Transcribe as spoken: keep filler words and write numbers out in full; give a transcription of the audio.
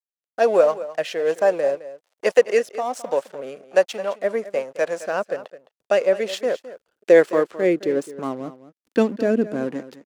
I will, as sure as I live, if it is possible for me, let you know everything that has happened, by every ship. Therefore pray, dearest mamma, don't doubt about it.